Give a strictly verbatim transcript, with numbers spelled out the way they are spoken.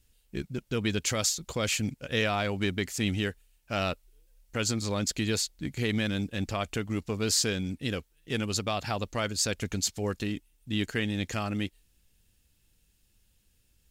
it, there'll be the trust question. A I will be a big theme here. Uh, President Zelensky just came in and, and talked to a group of us, and you know, and it was about how the private sector can support the, the Ukrainian economy.